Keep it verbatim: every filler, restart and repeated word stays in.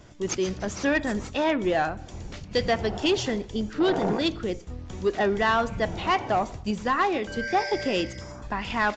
within a certain area, the defecation, including liquid, would arouse the petals' desire to defecate by help